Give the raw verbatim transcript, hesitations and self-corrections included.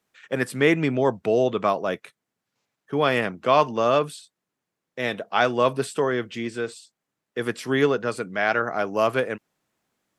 And it's made me more bold about like who I am. God loves, and I love the story of Jesus. If it's real, it doesn't matter. I love it. And